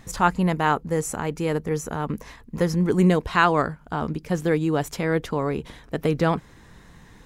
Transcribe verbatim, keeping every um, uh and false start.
talking about this idea that there's um, there's really no power um, because they're U S territory, that they don't